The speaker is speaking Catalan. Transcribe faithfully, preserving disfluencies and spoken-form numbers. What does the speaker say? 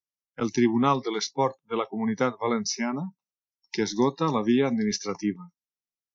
el Tribunal de l'Esport de la Comunitat Valenciana, que esgota la via administrativa.